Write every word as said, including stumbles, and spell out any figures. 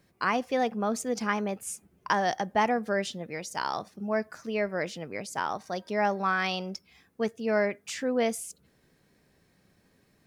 I feel like most of the time it's a, a better version of yourself, a more clear version of yourself. Like you're aligned with your truest